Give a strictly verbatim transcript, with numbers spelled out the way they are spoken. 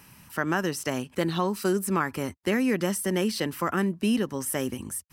For Mother's Day, then Whole Foods Market. They're your destination for unbeatable savings.